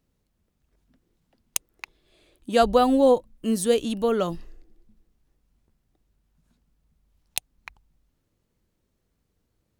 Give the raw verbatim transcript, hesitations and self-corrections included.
Yɔ́buɔŋ wo nzwe ibɔlɔ.